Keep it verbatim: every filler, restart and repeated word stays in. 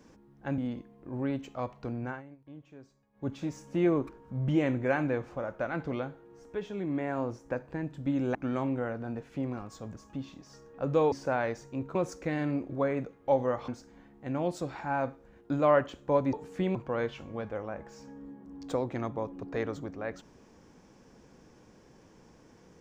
and it reached up to nine inches, which is still bien grande for a tarantula, especially males that tend to be longer than the females of the species. Although size, males can weigh over hundreds and also have large body female projection with their legs. Talking about potatoes with legs.